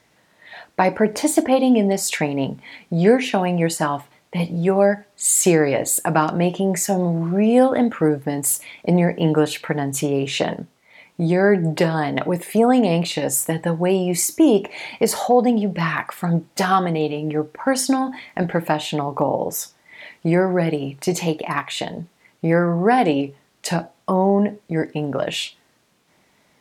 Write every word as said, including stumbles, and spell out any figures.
By participating in this training, you're showing yourself that you're serious about making some real improvements in your English pronunciation. You're done with feeling anxious that the way you speak is holding you back from dominating your personal and professional goals. You're ready to take action. You're ready to own your English.